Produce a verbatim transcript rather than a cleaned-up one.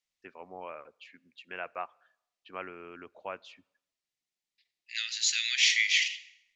C'est vraiment, euh, tu, tu mets la barre, tu mets le, le croix dessus. Non, c'est ça. Moi, je suis, je,